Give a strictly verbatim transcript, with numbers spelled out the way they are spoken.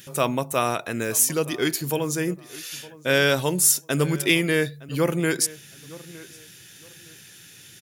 Matta, Matta en uh, Sila die uitgevallen zijn. Uh, Hans. En dan moet één uh, Jorne...